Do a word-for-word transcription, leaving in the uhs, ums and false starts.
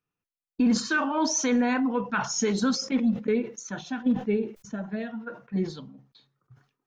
Ils seront célèbres par ses austérités, sa charité, sa verve plaisante.